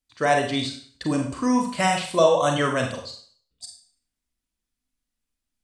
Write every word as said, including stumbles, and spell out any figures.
strategies to improve cash flow on your rentals.